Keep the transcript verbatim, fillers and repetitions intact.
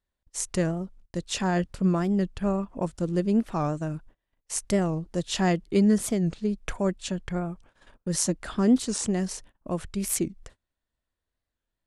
Still, the child reminded her of the living father. Still, the child innocently tortured her with the consciousness of deceit.